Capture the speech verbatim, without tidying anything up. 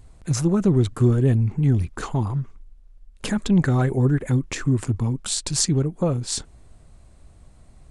As the weather was good and nearly calm, Captain Guy ordered out two of the boats to see what it was.